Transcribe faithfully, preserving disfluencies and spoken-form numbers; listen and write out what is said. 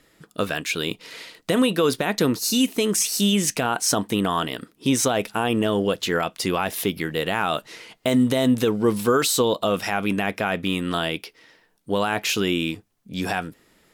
eventually. Then when he goes back to him, he thinks he's got something on him. He's like, I know what you're up to. I figured it out. And then the reversal of having that guy being like, well, actually, you haven't